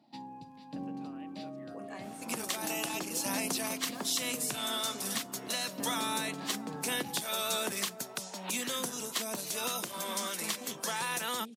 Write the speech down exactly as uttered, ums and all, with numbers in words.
at the time of your... When I'm thinking about it, I get sidetracked. Shake something, left, right, control it. You know who to call if you're horny. Right on.